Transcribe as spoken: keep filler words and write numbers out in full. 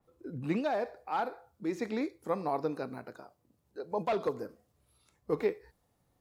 Lingayat are basically from northern Karnataka, bulk of them. Okay.